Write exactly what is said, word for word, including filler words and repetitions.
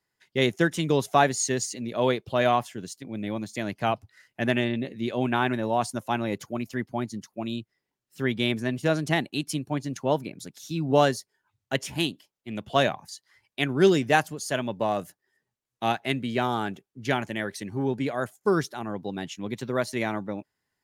Yeah, he had thirteen goals, five assists in the oh eight playoffs for the when they won the Stanley Cup. And then in the oh nine, when they lost in the final, he had twenty-three points in twenty-three games. And then in two thousand ten, eighteen points in twelve games. Like, he was a tank in the playoffs. And really, that's what set him above uh, and beyond Jonathan Ericsson, who will be our first honorable mention. We'll get to the rest of the honorable